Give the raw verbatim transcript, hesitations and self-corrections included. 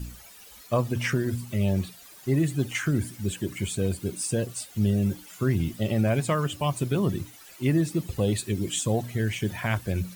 of the truth, and it is the truth, the scripture says, that sets men free, and that is our responsibility. It is the place at which soul care should happen